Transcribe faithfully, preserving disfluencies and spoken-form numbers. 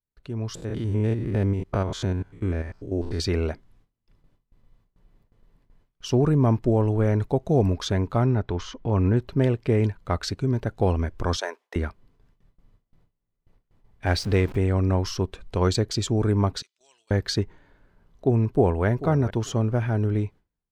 Tutkimusten ihmimittauksen Yle Uutisille. Suurimman puolueen kokoomuksen kannatus on nyt melkein kaksikymmentäkolme prosenttia. S D P on noussut toiseksi suurimmaksi puolueeksi, kun puolueen kannatus on vähän yli